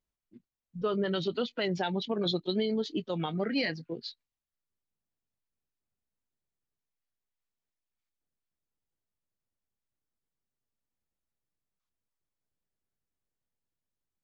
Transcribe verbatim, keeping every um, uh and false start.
donde nosotros pensamos por nosotros mismos y tomamos riesgos.